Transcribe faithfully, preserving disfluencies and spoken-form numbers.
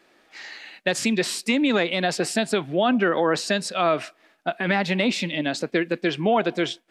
that seem to stimulate in us a sense of wonder or a sense of uh, imagination in us, that, there, that there's more, that there's